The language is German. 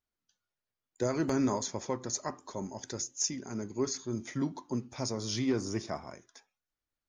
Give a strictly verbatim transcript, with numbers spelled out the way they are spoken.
Darüber hinaus verfolgt das Abkommen auch das Ziel einer größeren Flug- und Passagiersicherheit.